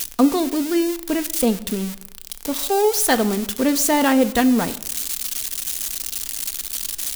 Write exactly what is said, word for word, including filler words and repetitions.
Uncle Wiggily would have thanked me. The whole settlement would have said I had done right.